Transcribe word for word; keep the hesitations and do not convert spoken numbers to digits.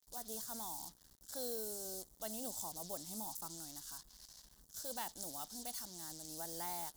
สวัสดีค่ะหมอคือวันนี้หนูขอมาบ่นให้หมอฟังหน่อยนะคะคือแบบหนูเพิ่งไปทำงานวันนี้วันแรก